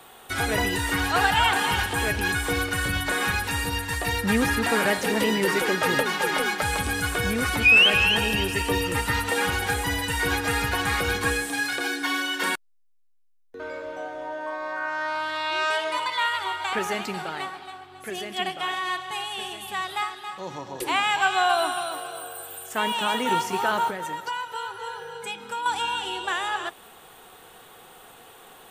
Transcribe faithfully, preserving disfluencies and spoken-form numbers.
Pradeep. Pradeep. New Super Rajadhani Musical Group. New Super Rajadhani Musical Group. Presenting by. Presenting by. Oh ho ho. Santali Rusika are present.